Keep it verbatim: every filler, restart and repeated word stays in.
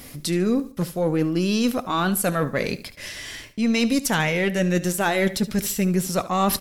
do before we leave on summer break. You may be tired and the desire to put things off